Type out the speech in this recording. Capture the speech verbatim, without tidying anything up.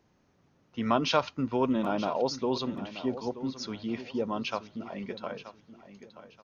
Die Mannschaften wurden in einer Auslosung in vier Gruppen zu je vier Mannschaften eingeteilt.